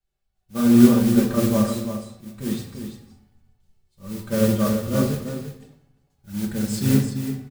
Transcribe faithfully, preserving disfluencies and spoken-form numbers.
value the canvas increased. So you can drag and you can see